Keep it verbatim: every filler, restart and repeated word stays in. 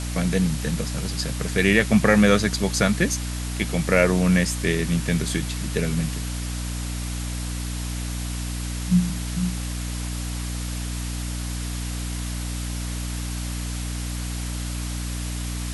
fan de Nintendo, ¿sabes? O sea, preferiría comprarme dos Xbox antes que comprar un este Nintendo Switch, literalmente.